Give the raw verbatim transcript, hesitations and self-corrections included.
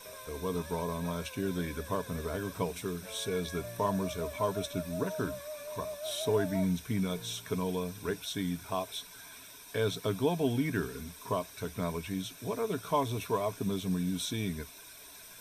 The weather brought on last year, the Department of Agriculture says that farmers have harvested record crops, soybeans, peanuts, canola, rapeseed, hops. As a global leader in crop technologies, what other causes for optimism are you seeing